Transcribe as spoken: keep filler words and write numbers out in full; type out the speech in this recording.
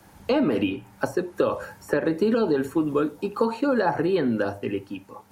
Emery aceptó, se retiró del fútbol y cogió las riendas del equipo.